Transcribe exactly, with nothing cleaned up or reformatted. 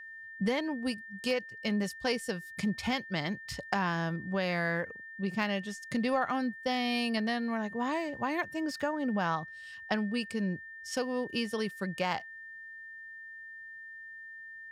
then we get in this place of contentment um, where we kind of just can do our own thing. And then we're like, why, why aren't things going well? And we can so easily forget